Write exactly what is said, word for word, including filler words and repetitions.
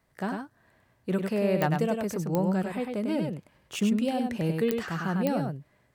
이렇게 남들 앞에서 무언가를 할 때는 준비한 백을 다 하면